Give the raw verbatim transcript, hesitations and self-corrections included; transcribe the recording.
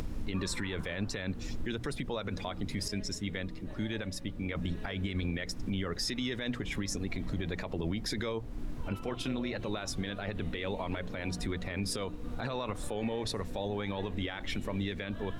industry event, and you're the first people I've been talking to since this event concluded. I'm speaking of the iGaming Next New York City event, which recently concluded a couple of weeks ago. Unfortunately, at the last minute, I had to bail on my plans to attend, so I had a lot of FOMO sort of following all of the action from the event, both